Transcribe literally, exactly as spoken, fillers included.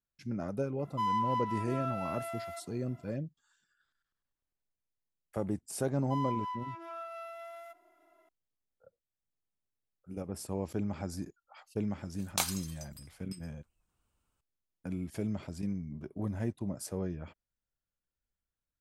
مش من اعداء الوطن، لان هو بديهيا هو عارفه شخصيا، فاهم؟ فبيتسجنوا هما الاثنين. لا بس هو فيلم حزين، فيلم حزين حزين يعني الفيلم. الفيلم حزين ب- ونهايته مأساوية.